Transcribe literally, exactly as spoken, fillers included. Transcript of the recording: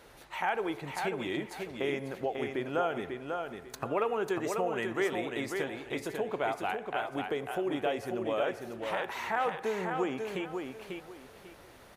How do we continue, we continue in what in we've been learning? What we've been learning? And what I want to do this morning, really, this morning, is, really to, is to talk about is to that. Talk about uh, we've been forty, uh, days, in the Word. In the Word. How, how do how we, do keep, we keep